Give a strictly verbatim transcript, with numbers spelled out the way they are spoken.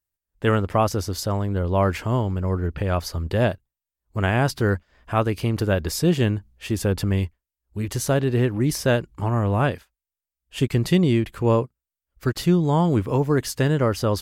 They were in the process of selling their large home in order to pay off some debt. When I asked her how they came to that decision, she said to me, "We've decided to hit reset on our life." She continued, quote, "For too long, we've overextended ourselves